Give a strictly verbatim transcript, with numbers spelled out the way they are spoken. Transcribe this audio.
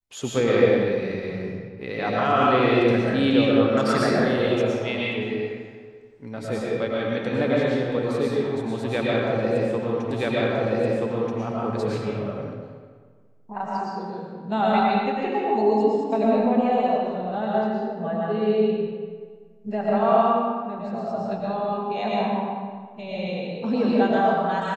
súper eh, eh, amable, tranquilo, no, no se la cree fácilmente. No sé, me, me tomé la calle por eso y su música me identificó mucho, música me identificó mucho más por eso mismo, la verdad. Ah, súper. No, a mí creo que como gustos musicales muy variados, la verdad, yo soy como más de, de rock, me gusta bastante el rock, viejo, eh, oye, un rato más